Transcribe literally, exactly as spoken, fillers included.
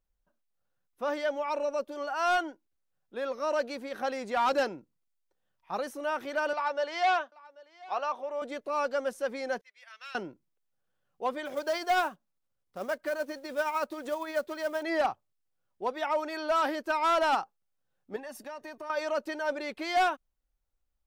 فهي معرضة الآن للغرق في خليج عدن. حرصنا خلال العملية على خروج طاقم السفينة بأمان. وفي الحديدة تمكنت الدفاعات الجوية اليمنية وبعون الله تعالى من إسقاط طائرة أمريكية